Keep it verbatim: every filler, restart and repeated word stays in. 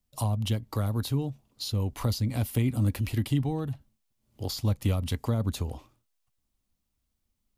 object grabber tool. So pressing F eight on the computer keyboard will select the object grabber tool.